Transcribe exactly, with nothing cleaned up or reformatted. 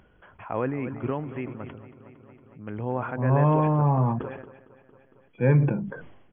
حوالي جرام زيت مثلا، من اللي هو حاجة لا تحسب. اه فهمتك.